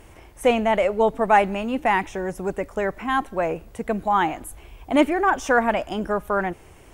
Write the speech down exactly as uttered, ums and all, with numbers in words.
saying that it will provide manufacturers with a clear pathway to compliance. And if you're not sure how to anchor for an